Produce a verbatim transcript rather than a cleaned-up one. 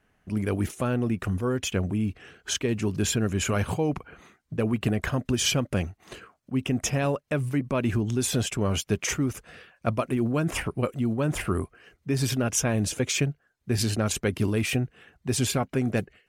that we finally converged and we scheduled this interview. So I hope that we can accomplish something. We can tell everybody who listens to us the truth about what you went through, what you went through. This is not science fiction. This is not speculation. This is something that